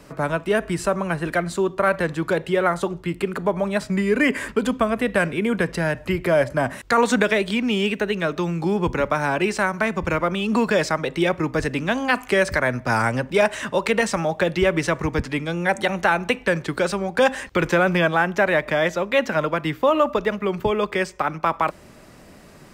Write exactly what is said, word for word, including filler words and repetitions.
banget ya, bisa menghasilkan sutra dan juga dia langsung bikin kepomongnya sendiri. Lucu banget ya, dan ini udah jadi guys. Nah kalau sudah kayak gini kita tinggal tunggu beberapa hari sampai beberapa minggu guys, sampai dia berubah jadi ngengat guys. Keren banget ya. Oke deh, semoga dia bisa berubah jadi ngengat yang cantik dan juga semoga berjalan dengan lancar ya guys. Oke, jangan lupa di follow buat yang belum follow guys, tanpa part